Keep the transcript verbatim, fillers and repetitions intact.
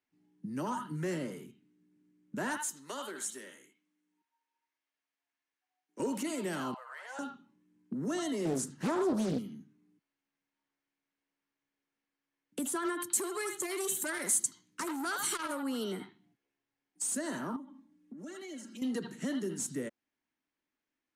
Not May. That's Mother's Day. Okay now, Maria. When is Halloween? It's on October thirty-first. I love Halloween. Sam, when is Independence Day?